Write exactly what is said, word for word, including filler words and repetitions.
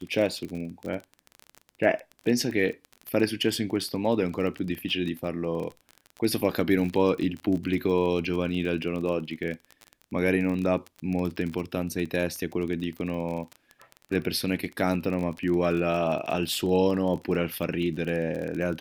successo comunque. Cioè, pensa che fare successo in questo modo è ancora più difficile di farlo. Questo fa capire un po' il pubblico giovanile al giorno d'oggi, che magari non dà molta importanza ai testi, a quello che dicono le persone che cantano, ma più alla- al suono oppure al far ridere le altre